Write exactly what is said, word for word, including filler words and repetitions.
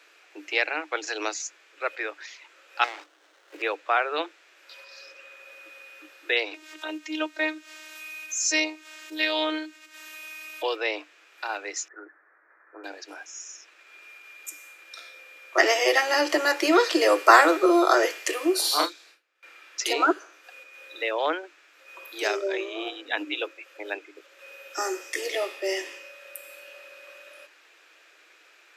en tierra. ¿Cuál es el más rápido? A, guepardo. B, antílope. C, león. O D, avestruz. Una vez más. ¿Cuáles eran las alternativas? Leopardo, avestruz. ¿Ah? Sí. ¿Qué más? León y, a, y antílope. El antílope. Antílope.